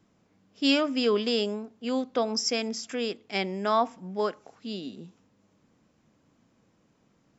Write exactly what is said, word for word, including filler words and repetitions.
Hillview Link Eu Tong Sen Street and North Boat Quay